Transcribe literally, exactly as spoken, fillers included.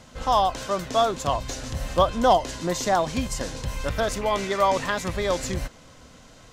apart from Botox, but not Michelle Heaton. The thirty-one-year-old has revealed to